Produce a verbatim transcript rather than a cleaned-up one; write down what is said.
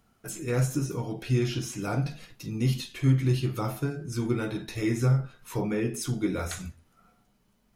Als erstes europäisches Land die nicht-tödliche Waffe, sogenannte Taser, formell zugelassen.